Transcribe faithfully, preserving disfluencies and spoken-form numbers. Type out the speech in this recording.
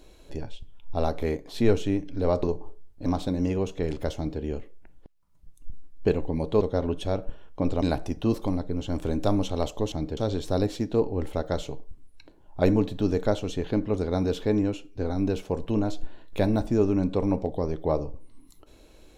a la que sí o sí le va todo en más enemigos que el caso anterior. Pero como todo, tocar luchar contra la actitud con la que nos enfrentamos a las cosas anteriores está el éxito o el fracaso. Hay multitud de casos y ejemplos de grandes genios, de grandes fortunas que han nacido de un entorno poco adecuado.